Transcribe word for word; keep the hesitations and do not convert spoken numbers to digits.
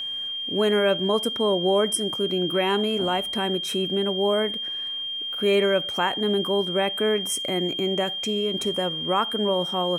winner of multiple awards, including Grammy, Lifetime Achievement Award, creator of platinum and gold records, and inductee into the Rock and Roll Hall of